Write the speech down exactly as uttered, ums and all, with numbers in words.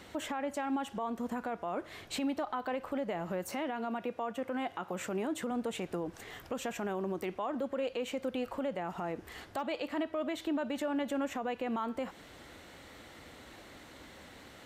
সাড়ে চার মাস বন্ধ থাকার পর সীমিত আকারে খুলে দেওয়া হয়েছে রাঙামাটি পর্যটনের আকর্ষণীয় ঝুলন্ত সেতু। প্রশাসনের অনুমতির পর দুপুরে এই সেতুটি খুলে দেওয়া হয়। তবে এখানে প্রবেশ কিংবা বিচরণের জন্য সবাইকে মানতে